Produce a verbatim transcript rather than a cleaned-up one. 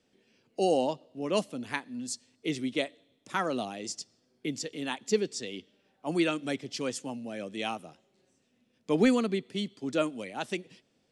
Or what often happens is we get paralyzed into inactivity and we don't make a choice one way or the other. But we want to be people, don't we? I think